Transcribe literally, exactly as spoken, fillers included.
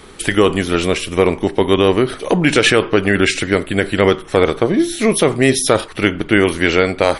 W tygodniu, w zależności od warunków pogodowych, oblicza się odpowiednią ilość szczepionki na kilometr kwadratowy i zrzuca w miejscach, w których bytują zwierzęta,